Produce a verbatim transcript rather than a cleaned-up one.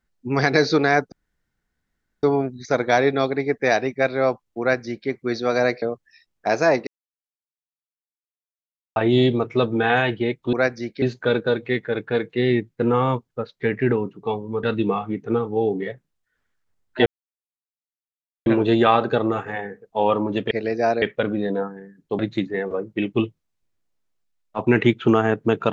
मैंने सुना है तुम सरकारी नौकरी की तैयारी कर रहे हो, पूरा जीके क्विज वगैरह क्यों? ऐसा है कि भाई मतलब मैं ये पूरा जीके? क्विज कर करके कर करके इतना फ्रस्ट्रेटेड हो चुका हूँ। मेरा दिमाग इतना वो हो गया है कि मुझे याद करना है और मुझे पे, खेले जा रहे हो? पेपर भी देना है, तो भी चीजें हैं भाई। बिल्कुल आपने ठीक सुना है, मैं कर